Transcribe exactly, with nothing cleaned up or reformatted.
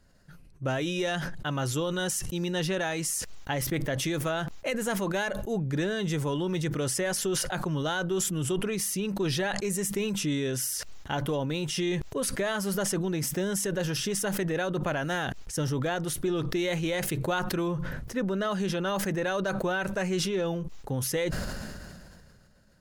Bahia, Amazonas e Minas Gerais. A expectativa é desafogar o grande volume de processos acumulados nos outros cinco já existentes. Atualmente, os casos da segunda instância da Justiça Federal do Paraná são julgados pelo T R F quatro, Tribunal Regional Federal da Quarta Região, com sede